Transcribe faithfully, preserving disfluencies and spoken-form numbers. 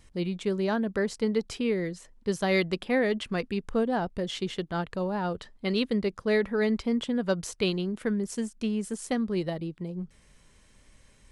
Lady Juliana burst into tears, desired the carriage might be put up as she should not go out, and even declared her intention of abstaining from Missus D's assembly that evening.